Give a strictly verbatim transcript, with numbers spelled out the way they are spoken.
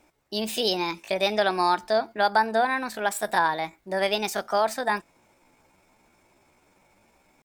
Infine, credendolo morto, lo abbandonano sulla statale, dove viene soccorso da